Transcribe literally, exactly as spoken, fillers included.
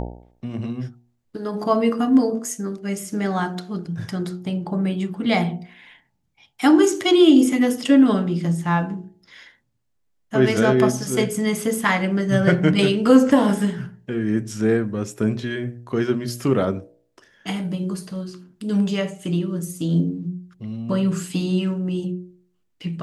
Uhum. Tu não come com a mão, porque senão tu vai se melar tudo. Então tu tem que comer de colher. É uma experiência gastronômica, sabe? Pois Talvez é, ela eu ia possa ser dizer. desnecessária, mas ela é bem gostosa. Eu ia dizer bastante coisa misturada. É bem gostoso. Num dia frio, assim, põe o Hum. filme.